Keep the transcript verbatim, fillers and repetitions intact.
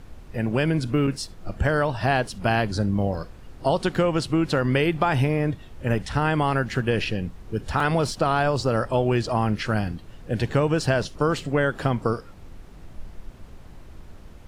and women's boots, apparel, hats, bags, and more. Alta-Covas boots are made by hand in a time-honored tradition with timeless styles that are always on trend. And Tecovas has first wear comfort